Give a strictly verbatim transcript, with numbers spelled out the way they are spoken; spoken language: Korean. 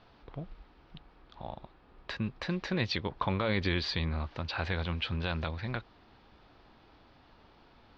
어, 튼, 튼튼해지고 건강해질 수 있는 어떤 자세가 좀 존재한다고 생각